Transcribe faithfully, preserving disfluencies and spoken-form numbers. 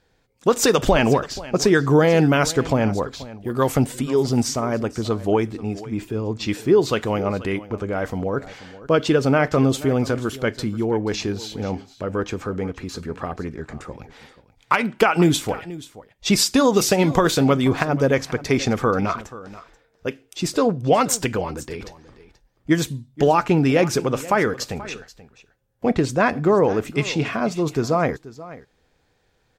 Let's say the plan Let's works. The plan Let's works. say your grand master plan, master works. plan works. Your girlfriend feels inside like there's a void that needs to be filled. She feels like going on a date with a guy from work, but she doesn't act on those feelings out of respect to your wishes, you know, by virtue of her being a piece of your property that you're controlling. I got news for you. She's still the same person whether you have that expectation of her or not. Like, she still wants to go on the date. You're just blocking the exit with a fire extinguisher. Point is, that girl, if if she has those desires,